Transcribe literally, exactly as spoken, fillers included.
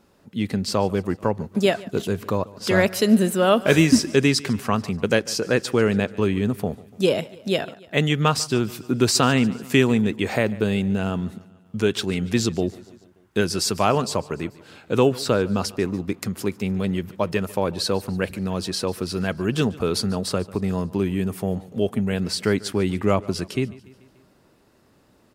you can solve every problem yep. that they've got. So directions as well. It is it is confronting, but that's that's wearing that blue uniform. Yeah, yeah. And you must have the same feeling that you had been um, virtually invisible as a surveillance operative. It also must be a little bit conflicting when you've identified yourself and recognised yourself as an Aboriginal person, also putting on a blue uniform, walking around the streets where you grew up as a kid.